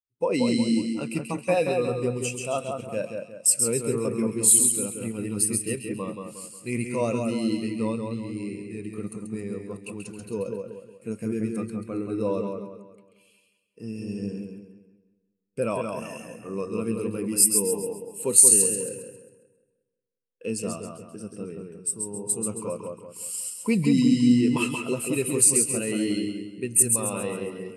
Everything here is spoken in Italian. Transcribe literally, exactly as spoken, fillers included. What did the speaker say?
Poi anche il papel non l'abbiamo citato perché sicuramente non l'abbiamo vissuto, era prima dei nostri tempi, ma nei ricordi dei nonni è ricordato come un ottimo giocatore. Credo che abbia vinto anche un pallone d'oro. E... Però eh, non, lo, non l'avendo mai visto, forse... Esatto, esattamente, sono, sono d'accordo. Quindi, ma alla fine forse io farei Benzema e